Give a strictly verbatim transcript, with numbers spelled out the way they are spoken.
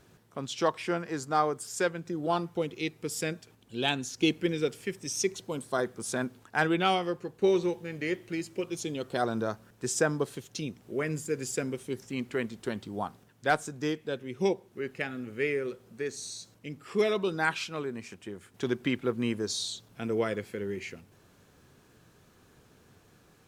Construction is now at seventy-one point eight percent. Landscaping is at fifty-six point five percent. And we now have a proposed opening date. Please put this in your calendar. December fifteenth, Wednesday, December fifteenth, twenty twenty-one. That's the date that we hope we can unveil this incredible national initiative to the people of Nevis and the wider Federation.